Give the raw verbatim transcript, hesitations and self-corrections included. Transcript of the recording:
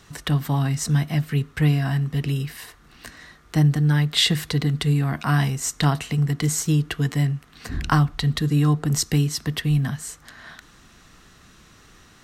to voice my every prayer and belief. Then the night shifted into your eyes, startling the deceit within, out into the open space between us.